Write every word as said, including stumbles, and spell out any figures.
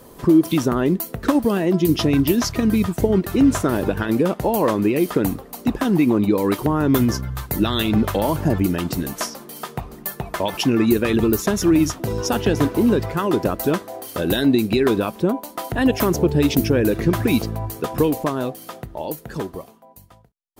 Proof design, Cobra engine changes can be performed inside the hangar or on the apron, depending on your requirements, line or heavy maintenance. Optionally available accessories such as an inlet cowl adapter, a landing gear adapter and a transportation trailer complete the profile of Cobra.